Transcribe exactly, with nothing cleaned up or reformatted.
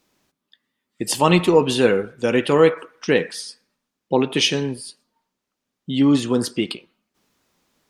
It's funny to observe the rhetoric tricks politicians use when speaking.